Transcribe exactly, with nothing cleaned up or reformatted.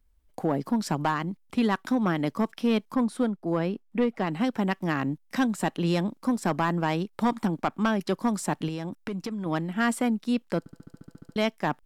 ขวยของชาวบ้านที่ลักเข้ามาในขอบเขตของสวนกล้วยด้วยการให้พนักงานขังสัตว์เลี้ยงของชาวบ้านไว้พร้อมทั้งปรับเมินเจ้าของสัตว์เลี้ยงเป็นจำนวน ห้าแสน กีบต่อแลกกับ